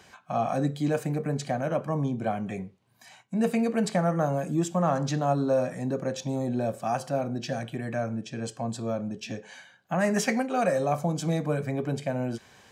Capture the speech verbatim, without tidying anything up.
அது கீழே finger print scanner, அப்புறம் மீ பிராண்டிங். இந்த ஃபிங்கர் பிரிண்ட் ஸ்கேனர் நாங்கள் யூஸ் பண்ண அஞ்சு நாளில் எந்த பிரச்சனையும் இல்லை, ஃபாஸ்ட்டாக இருந்துச்சு, ஆக்யூரேட்டாக இருந்துச்சு, ரெஸ்பான்சிவாக இருந்துச்சு. ஆனால் இந்த செக்மெண்ட்டில் வர எல்லா ஃபோன்ஸுமே இப்போ ஃபிங்கர் பிரிண்ட் ஸ்கேனர்ஸ்